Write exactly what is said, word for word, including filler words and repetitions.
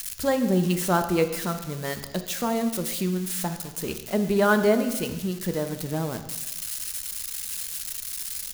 Plainly he thought the accompaniment a triumph of human faculty, and beyond anything he could ever develop.